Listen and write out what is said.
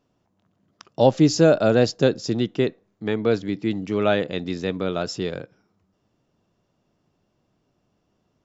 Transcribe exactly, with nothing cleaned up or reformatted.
officer arrested syndicate members between July and December last year